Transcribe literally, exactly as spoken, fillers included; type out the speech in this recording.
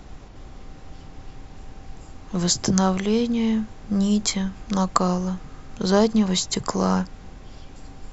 восстановление нити накала заднего стекла